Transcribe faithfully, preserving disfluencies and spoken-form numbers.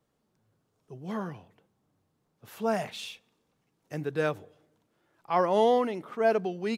The world, the flesh, and the devil. Our own incredible weakness